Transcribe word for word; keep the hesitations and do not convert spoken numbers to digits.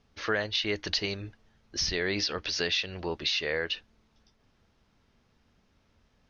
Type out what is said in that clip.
To differentiate the team, the series or position will be shared.